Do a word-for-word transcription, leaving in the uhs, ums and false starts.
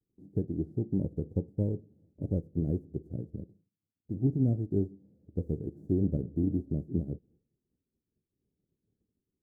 fettige Schuppen auf der Kopfhaut, auch als Gneis bezeichnet. Die gute Nachricht ist, dass das Ekzem bei Babys meist innerhalb